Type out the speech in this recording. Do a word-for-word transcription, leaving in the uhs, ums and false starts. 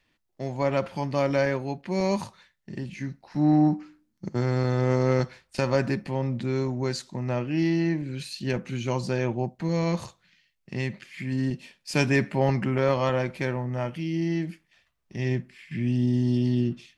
On va la prendre à l'aéroport et du coup, euh, ça va dépendre de où est-ce qu'on arrive, s'il y a plusieurs aéroports. Et puis, ça dépend de l'heure à laquelle on arrive. Et puis,